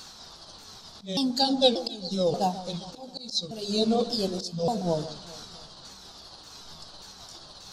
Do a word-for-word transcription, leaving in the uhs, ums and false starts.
Me encanta el yoga, el poke sobre hielo y el snowboard.